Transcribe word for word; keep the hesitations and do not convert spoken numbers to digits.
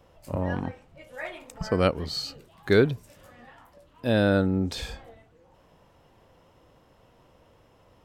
Um, so that was good. And